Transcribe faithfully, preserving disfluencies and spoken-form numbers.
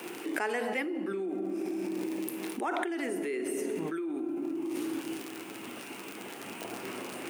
Color them blue. What color is this? Blue.